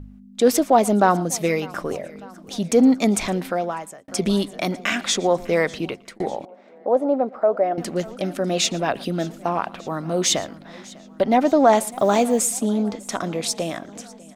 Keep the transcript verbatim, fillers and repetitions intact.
Joseph Weizenbaum was very clear. He didn't intend for ELIZA to be an actual therapeutic tool. It wasn't even programmed with information about human thought or emotion. But nevertheless, ELIZA seemed to understand.